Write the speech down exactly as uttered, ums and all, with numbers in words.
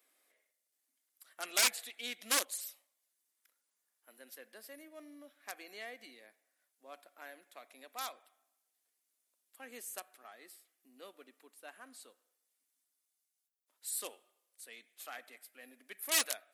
and likes to eat nuts. And then said, does anyone have any idea what I am talking about? For his surprise, nobody puts their hands up. So, so he tried to explain it a bit further.